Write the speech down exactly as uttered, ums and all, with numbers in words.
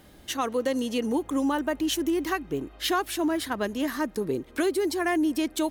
সর্বদা নিজের মুখ রুমাল বা টিস্যু দিয়ে ঢাকবেন। সব সময় সাবান দিয়ে হাত ধোবেন। প্রয়োজন ছাড়া নিজের চোখ